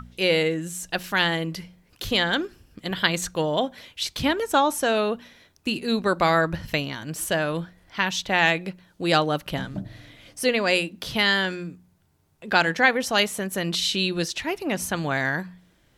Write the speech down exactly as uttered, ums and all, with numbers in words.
is a friend, Kim, in high school. She, Kim is also the Uber Barb fan. So hashtag we all love Kim. So anyway, Kim got her driver's license and she was driving us somewhere.